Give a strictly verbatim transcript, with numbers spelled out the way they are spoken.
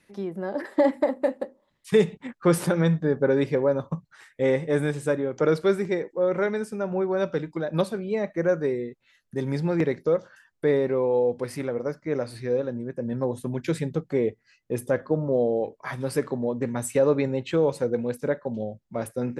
X, ¿no? Sí, justamente, pero dije, bueno, eh, es necesario. Pero después dije, "Oh, realmente es una muy buena película". No sabía que era de, del mismo director, pero pues sí, la verdad es que La Sociedad de la Nieve también me gustó mucho. Siento que está como, ay, no sé, como demasiado bien hecho, o sea, demuestra como bastante